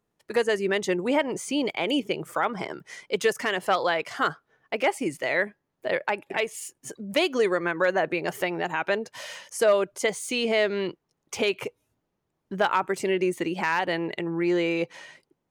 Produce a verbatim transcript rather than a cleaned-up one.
because as you mentioned, we hadn't seen anything from him. It just kind of felt like, huh, I guess he's there. There, I, I s- vaguely remember that being a thing that happened. So to see him take the opportunities that he had and, and really